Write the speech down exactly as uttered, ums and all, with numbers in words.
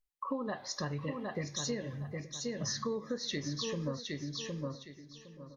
Call-up study, Call-up study, a school for students from most students from most students from most